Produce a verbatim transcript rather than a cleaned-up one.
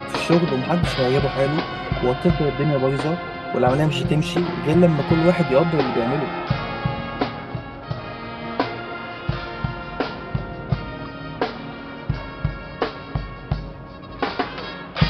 في الشغل ومحدش هيعجبه حاله، وهتفضل الدنيا بايظة والعملية مش هتمشي غير لما كل واحد يقدر اللي بيعمله.